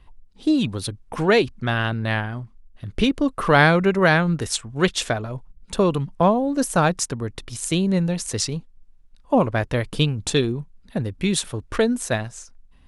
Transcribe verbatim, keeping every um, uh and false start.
He was a great man now, and people crowded around this rich fellow, told him all the sights that were to be seen in their city, all about their king too, and the beautiful princess.